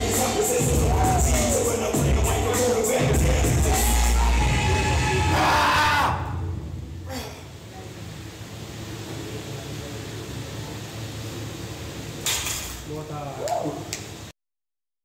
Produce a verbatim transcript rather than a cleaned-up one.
Boa tarde.